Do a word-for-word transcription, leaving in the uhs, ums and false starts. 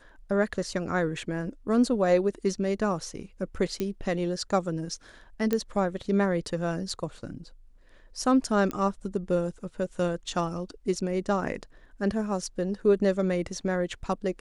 a reckless young Irishman, runs away with Ismay Darcy, a pretty, penniless governess, and is privately married to her in Scotland. Some time after the birth of her third child, Ismay died, and her husband, who had never made his marriage public,